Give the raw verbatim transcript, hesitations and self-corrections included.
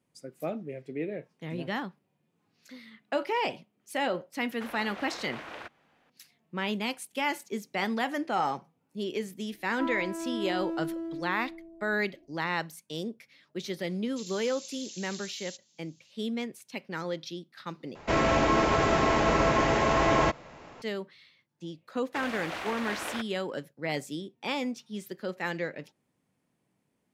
It's like fun. We have to be there. There yeah. you go. Okay. So time for the final question. My next guest is Ben Leventhal. He is the founder and C E O of Blackbird Labs, Incorporated, which is a new loyalty, membership, and payments technology company. So the co-founder and former C E O of Resy, and he's the co-founder of